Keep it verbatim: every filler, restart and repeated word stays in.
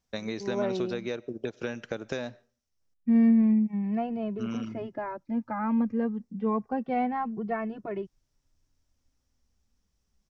रहेंगे, इसलिए मैंने सोचा वही। कि यार कुछ डिफरेंट करते हैं। हम्म हम्म, हम्म, नहीं नहीं, बिल्कुल हम्म। सही कहा आपने। काम मतलब जॉब का क्या है ना, आपको जानी पड़ेगी।